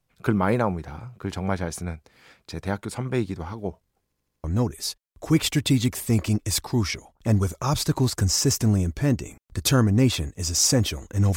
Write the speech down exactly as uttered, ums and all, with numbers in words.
글 많이 나옵니다. 글 정말 잘 쓰는 제 대학교 선배이기도 하고. Notice, quick strategic thinking is crucial, and with obstacles consistently impending, determination is essential in